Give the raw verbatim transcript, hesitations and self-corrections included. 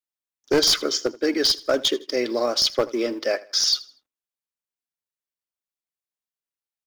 This was the biggest budget day loss for the index.